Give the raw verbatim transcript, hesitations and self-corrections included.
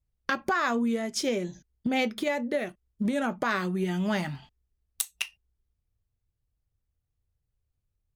apar wiye acel med ki adek bino apar wiye angwen.